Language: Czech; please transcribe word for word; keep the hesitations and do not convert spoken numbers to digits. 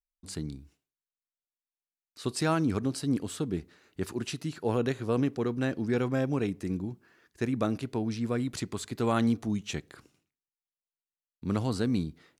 hodnocení. Sociální hodnocení osoby je v určitých ohledech velmi podobné úvěrovému ratingu, který banky používají při poskytování půjček. Mnoho zemí